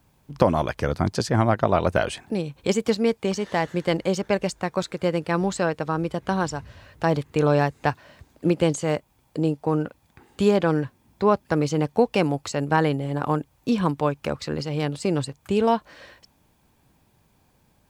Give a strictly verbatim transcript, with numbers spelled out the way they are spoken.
Tuon allekirjoitan itse asiassa ihan aika lailla täysin. Niin. Ja sitten jos miettii sitä, että miten, ei se pelkästään koske tietenkään museoita, vaan mitä tahansa taidetiloja, että miten se niin kuin tiedon tuottamisen ja kokemuksen välineenä on ihan poikkeuksellisen hieno. Siinä on se tila,